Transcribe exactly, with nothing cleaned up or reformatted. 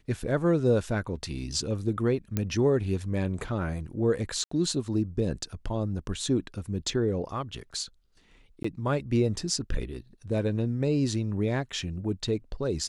If ever the faculties of the great majority of mankind were exclusively bent upon the pursuit of material objects, it might be anticipated that an amazing reaction would take place